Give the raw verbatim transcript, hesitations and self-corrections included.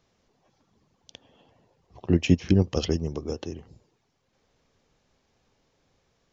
включить фильм последний богатырь